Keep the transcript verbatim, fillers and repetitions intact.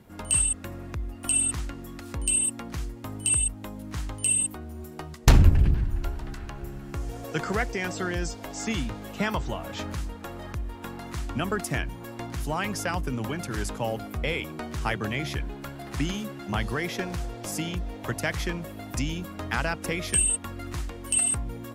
The correct answer is C, camouflage. Number ten. Flying south in the winter is called A, hibernation, B, migration, C, protection, D, adaptation.